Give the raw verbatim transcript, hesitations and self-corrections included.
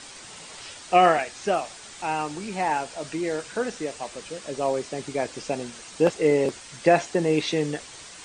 All right, so um, we have a beer courtesy of Hop Butcher. As always, thank you guys for sending this. This is Destination